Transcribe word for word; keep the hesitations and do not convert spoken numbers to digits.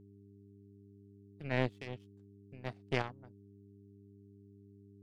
ماشي قشطة، نحكي عنها.